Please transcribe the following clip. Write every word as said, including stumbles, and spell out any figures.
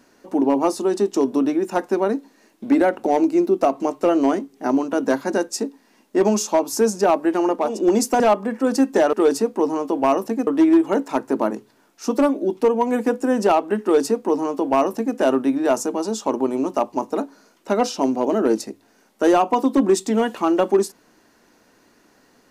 পূর্বাভাস রয়েছে চোদ্দো ডিগ্রি থাকতে পারে, বিরাট কম কিন্তু তাপমাত্রা নয় এমনটা দেখা যাচ্ছে। এবং সবশেষ যে আপডেট আমরা পাচ্ছি উনিশ তারিখ আপডেট রয়েছে তেরো রয়েছে প্রধানত বারো থেকে তেরো ডিগ্রির ঘরে থাকতে পারে। সুতরাং উত্তরবঙ্গের ক্ষেত্রে যে আপডেট রয়েছে প্রধানত বারো থেকে তেরো ডিগ্রির আশেপাশে সর্বনিম্ন তাপমাত্রা থাকার সম্ভাবনা রয়েছে। তাই আপাতত বৃষ্টি নয়, ঠান্ডা পরিস্থিতি